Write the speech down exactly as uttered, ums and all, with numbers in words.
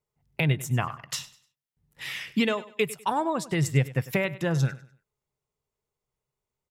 and it's not. You know, it's almost as if the Fed doesn't